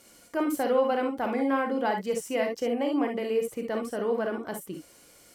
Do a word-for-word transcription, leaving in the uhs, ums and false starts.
एकं सरोवरं तमिळुनाडु राज्यस्य चेन्नै मण्डले स्थितं सरोवरम् अस्ति।